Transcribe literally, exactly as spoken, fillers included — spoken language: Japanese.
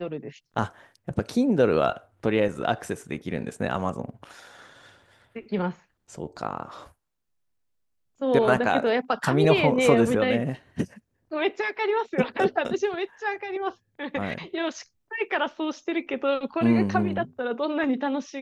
Kindle です。あ、やっぱ Kindle はとりあえずアクセスできるんですね、Amazon。できます。そうか。でもそう、だけどなんか、やっぱ紙で紙の本、そうね、です読みたい。よね。めっちゃわかりますよ。私もめっちゃわかります。はい。いや、しっかりからそうしてるけど、こうれが紙だっん。たらどんなに楽しい